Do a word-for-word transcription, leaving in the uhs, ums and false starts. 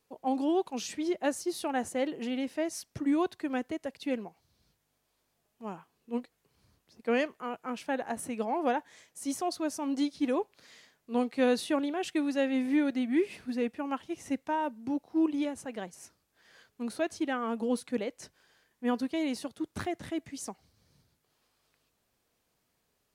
En gros, quand je suis assise sur la selle, j'ai les fesses plus hautes que ma tête actuellement. Voilà. Donc, c'est quand même un, un cheval assez grand. Voilà. six cent soixante-dix kilos. Donc, euh, sur l'image que vous avez vue au début, vous avez pu remarquer que ce n'est pas beaucoup lié à sa graisse. Donc, soit il a un gros squelette, mais en tout cas, il est surtout très, très puissant.